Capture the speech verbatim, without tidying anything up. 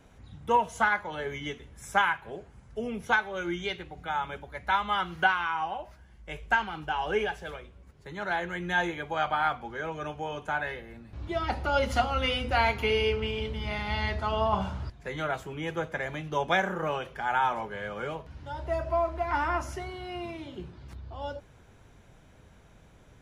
dos sacos de billetes. Saco un saco de billetes por cada mes, porque está mandado, está mandado, dígaselo ahí. Señora, ahí no hay nadie que pueda pagar, porque yo lo que no puedo estar es... Yo estoy solita aquí, mi nieto. Señora, su nieto es tremendo perro descarado, que yo, yo. No te pongas así.